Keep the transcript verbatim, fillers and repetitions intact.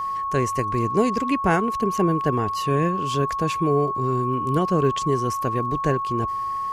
To jest jakby jedno. I drugi pan w tym samym temacie, że ktoś mu notorycznie zostawia butelki na